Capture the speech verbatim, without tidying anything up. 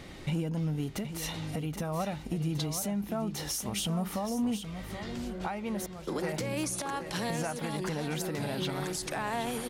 Jedan Vitet, Rita Ora i D J Semfeld, slušamo Follow Me. A i vi nas možete zapratiti na društvenim mrežama.